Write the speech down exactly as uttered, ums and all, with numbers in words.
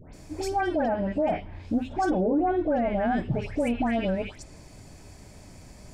십 년도였는데 이천오 년도에는 백 세 이상의 노인이